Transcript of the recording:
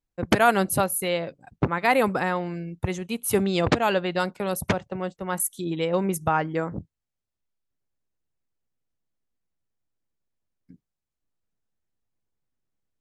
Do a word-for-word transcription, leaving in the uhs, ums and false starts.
Eh, Però non so se magari è un, è un pregiudizio mio, però lo vedo anche uno sport molto maschile, o mi sbaglio?